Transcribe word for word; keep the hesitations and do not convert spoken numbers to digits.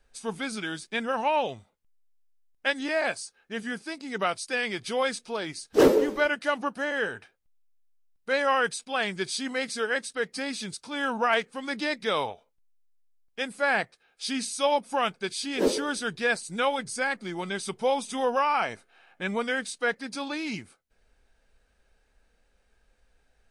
for visitors in her home. And yes, if you're thinking about staying at Joy's place, you better come prepared. Bayar explained that she makes her expectations clear right from the get-go. In fact, she's so upfront that she ensures her guests know exactly when they're supposed to arrive and when they're expected to leave.